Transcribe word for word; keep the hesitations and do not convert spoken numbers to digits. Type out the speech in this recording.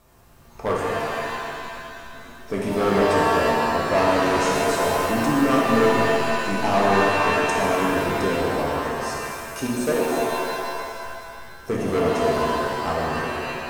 Perfect. Thank you very much, everybody. Our violation is all. We do not know the hour or the time or the day of all this. Keep faith. Thank you very much, everybody.